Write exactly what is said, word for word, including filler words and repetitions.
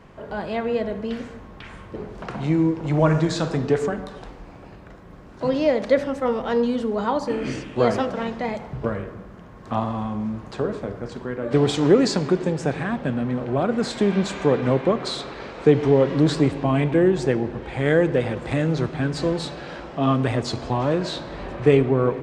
uh, area to be. You you want to do something different? Oh yeah, different from unusual houses. Yeah, right. Something like that. Right. Um, terrific. That's a great idea. There was really some good things that happened. I mean, a lot of the students brought notebooks. They brought loose leaf binders. They were prepared. They had pens or pencils. Um, they had supplies. They were